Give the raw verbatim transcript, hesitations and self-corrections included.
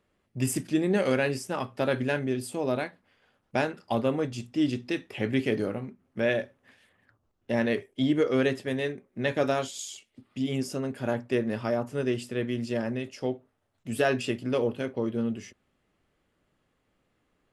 Disiplinini öğrencisine aktarabilen birisi olarak ben adamı ciddi ciddi tebrik ediyorum ve yani iyi bir öğretmenin ne kadar bir insanın karakterini, hayatını değiştirebileceğini çok güzel bir şekilde ortaya koyduğunu düşünüyorum.